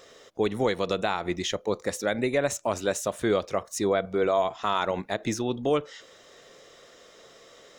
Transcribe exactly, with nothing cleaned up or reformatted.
hogy Vojvoda Dávid is a podcast vendége lesz, az lesz a fő attrakció ebből a három epizódból.